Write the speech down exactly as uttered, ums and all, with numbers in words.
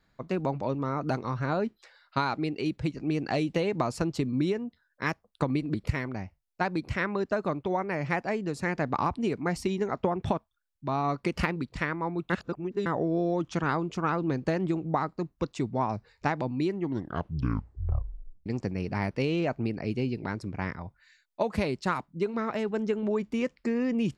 ទេបងប្អូនមកដឹងអស់ហើយហើយអត់មាន epic អត់មានអីទេបើសិនជាមានអាចក៏មាន big time ដែរតែ big time មើលទៅក៏អត់ទាន់ដែរហេតុអីដោយសារតែប្រអប់នេះ Messi នឹងអត់ទាន់ផុតបើគេថែម big time មកមួយទឹកមួយទេអូច្រើនច្រើនមែនតើយើងបើកទៅពិតជាវល់តែបើមានខ្ញុំនឹង update នឹងតនេដែរទេអត់មានអីទេយើងបានសម្រាប់អូខេចប់យើងមក event យើងមួយទៀតគឺនេះ